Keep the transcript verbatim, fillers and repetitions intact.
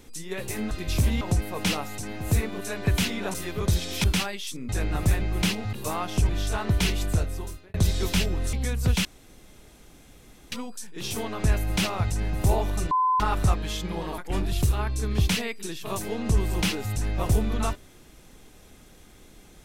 Die Erinnerung in Schwierung verblasst. zehn Prozent der Ziele hier wirklich reichen, denn am Ende genug war schon, ich stand nichts als so wendige Wut. Siegel zur Flug, ich schon am ersten Tag. Wochen nach hab ich nur noch. Und ich fragte mich täglich, warum du so bist, warum du nach